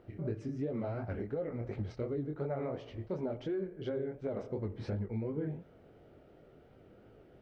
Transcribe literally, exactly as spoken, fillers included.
Decyzja ma rygor natychmiastowej wykonalności. To znaczy, że zaraz po podpisaniu umowy